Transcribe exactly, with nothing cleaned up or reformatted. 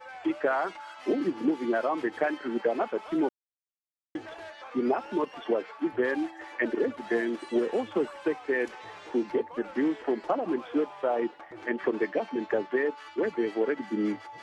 speaker who is moving around the country with another team of enough notice was given, and residents were also expected to get the bills from Parliament's website and from the government gazette, where they've already been